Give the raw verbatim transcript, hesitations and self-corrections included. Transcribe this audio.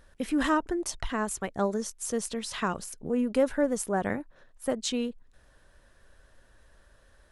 "If you happen to pass my eldest sister's house, will you give her this letter?" said she.